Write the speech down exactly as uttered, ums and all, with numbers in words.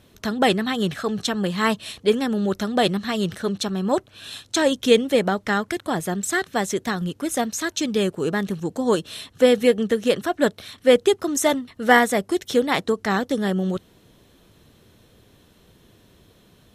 tháng bảy năm hai nghìn không trăm mười hai đến ngày mùng một tháng bảy năm hai nghìn không trăm hai mươi mốt, cho ý kiến về báo cáo kết quả giám sát và dự thảo nghị quyết giám sát chuyên đề của Ủy ban Thường vụ Quốc hội về việc thực hiện pháp luật về tiếp công dân và giải quyết khiếu nại tố cáo từ ngày mùng một